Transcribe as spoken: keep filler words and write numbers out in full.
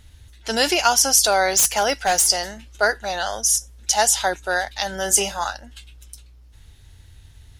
The movie also stars Kelly Preston, Burt Reynolds, Tess Harper, and Lizzie Haun.